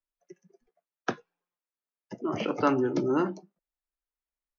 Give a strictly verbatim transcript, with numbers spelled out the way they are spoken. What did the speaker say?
Ahşaptan diyorum buna.